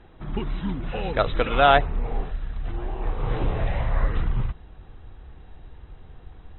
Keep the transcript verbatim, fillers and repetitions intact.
Scout's gonna die.